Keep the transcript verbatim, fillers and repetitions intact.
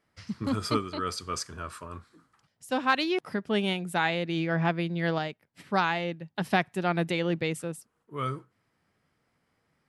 so the rest of us can have fun. So how do you crippling anxiety or having your like pride affected on a daily basis? Well,